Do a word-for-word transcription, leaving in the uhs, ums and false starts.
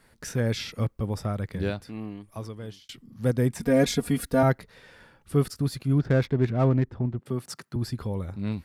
siehst du etwa, was hergeht. Yeah. Mm. Also weißt, wenn du jetzt in den ersten fünf Tagen fünfzigtausend Views hast, dann wirst du auch nicht hundertfünfzigtausend holen. Mm.